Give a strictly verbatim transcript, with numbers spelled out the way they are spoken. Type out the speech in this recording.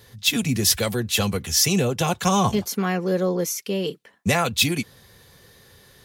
Judy discovered Chumba Casino dot com. It's my little escape. Now Judy...